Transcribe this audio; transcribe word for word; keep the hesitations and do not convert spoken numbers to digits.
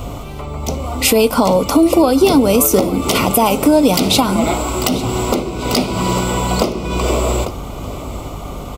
水口通过燕尾笋卡在鸽梁上。